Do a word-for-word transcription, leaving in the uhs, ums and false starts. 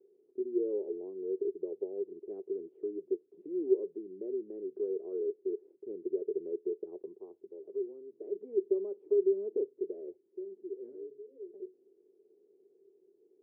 video along with Isabel Balls and Catherine Shreve, just two of the many, many great artists who came together to make this album possible. Everyone, thank you so much for being with us today. Thank you, Aaron.